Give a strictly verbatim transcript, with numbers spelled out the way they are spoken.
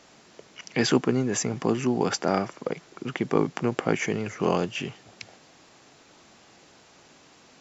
its opening the Singapore Zoo was staffed by zookeepers with no prior training in zoology